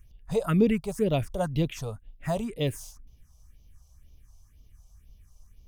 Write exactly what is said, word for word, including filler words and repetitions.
हे अमेरिकेचे राष्ट्राध्यक्ष हॅरी एस.